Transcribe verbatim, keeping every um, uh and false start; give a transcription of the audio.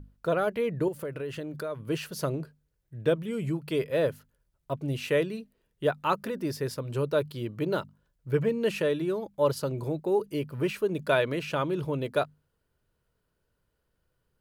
karate do federation का विश्व संघ, डब्ल्यू यू के एफ़, अपनी शैली या आकृति से समझौता किए बिना विभिन्न शैलियों और संघों को एक विश्व निकाय में शामिल होने का